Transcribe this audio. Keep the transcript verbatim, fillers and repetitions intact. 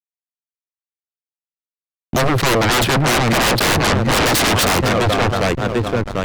Nothing from this website, this website, this website, this website.